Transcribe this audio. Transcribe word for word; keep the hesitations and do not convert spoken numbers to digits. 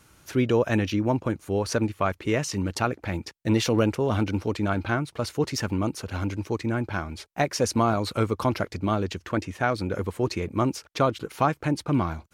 Three-door Energy one point four seventy-five P S in metallic paint. Initial rental one hundred forty-nine pounds plus forty-seven months at one hundred forty-nine pounds. Excess miles over contracted mileage of twenty thousand over forty-eight months, charged at five pence per mile.